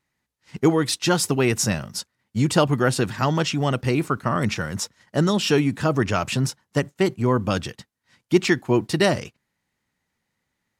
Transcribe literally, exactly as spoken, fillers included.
It works just the way it sounds. You tell Progressive how much you want to pay for car insurance, and they'll show you coverage options that fit your budget. Get your quote today.